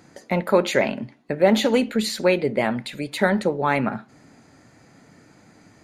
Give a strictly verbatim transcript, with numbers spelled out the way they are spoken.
and Cochrane eventually persuaded them to return to Waima.